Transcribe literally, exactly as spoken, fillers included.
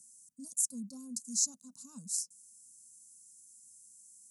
Let's go down to the shut-up house.